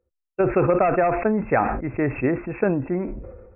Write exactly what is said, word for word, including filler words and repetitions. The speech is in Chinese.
这次和大家分享一些学习圣经